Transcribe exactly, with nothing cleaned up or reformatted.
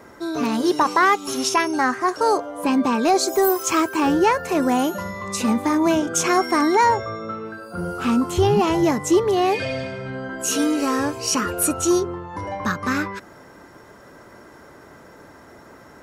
满意宝宝骑上脑呵护，三百六十度超弹腰腿围，全方位超防漏，含天然有机棉，轻柔少刺激，宝宝